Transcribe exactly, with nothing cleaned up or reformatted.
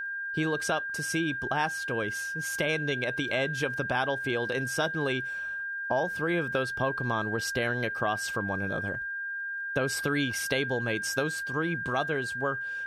He looks up to see Blastoise standing at the edge of the battlefield, and suddenly, all three of those Pokemon were staring across from one another. Those three stablemates, those three brothers were